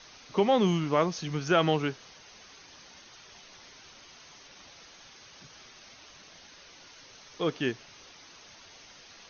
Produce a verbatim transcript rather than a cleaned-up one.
Commande ou par exemple si je me faisais à manger? Ok.